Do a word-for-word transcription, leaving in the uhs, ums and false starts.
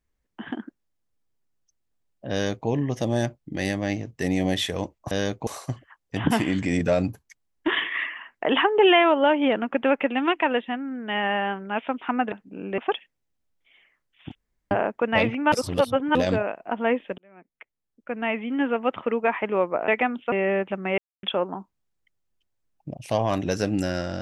آه كله تمام، مية مية، الدنيا ماشية اهو. آه كو... انت ايه الجديد عندك؟ الحمد لله. والله انا كنت بكلمك علشان آه، أنا عارفه محمد اللي سافر. كنا حلو، عايزين بقى بس نظبط خروجه. بالسلامة. الله يسلمك. كنا عايزين نظبط خروجه حلوه بقى راجع من السفر، آه، لما يرجع ان شاء الله. طبعا لازم